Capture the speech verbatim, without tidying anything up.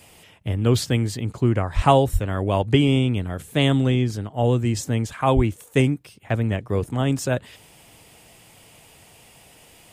And those things include our health and our well-being and our families and all of these things, how we think, having that growth mindset.